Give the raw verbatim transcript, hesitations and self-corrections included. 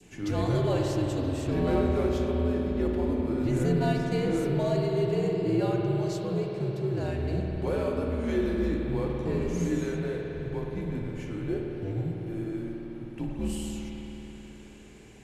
Canlı başla çalışıyorlar. Rize Merkez Mahalleleri Yardımlaşma ve Kültür Derneği. Bayağı da bir üyeleri var. Evet. Üyelerine bakayım dedim şöyle. Hı hı. Ee, dokuz